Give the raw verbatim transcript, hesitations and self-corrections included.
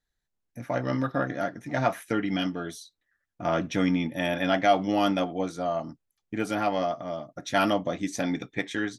if I remember correctly. I think I have thirty members uh, joining, and and I got one that was um he doesn't have a, a a channel, but he sent me the pictures,